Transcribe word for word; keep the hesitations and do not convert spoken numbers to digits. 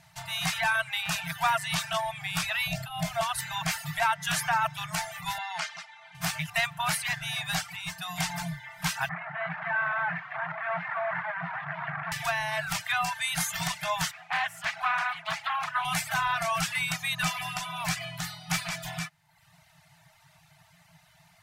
Di anni che quasi non mi riconosco, il viaggio è stato lungo, il tempo si è divertito a disegnare il mio corpo. Quello che ho vissuto, e se quando torno sarò livido.